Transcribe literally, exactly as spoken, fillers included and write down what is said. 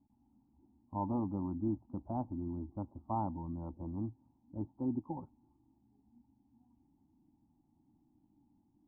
Although the reduced capacity was justifiable in their opinion, they stayed the course.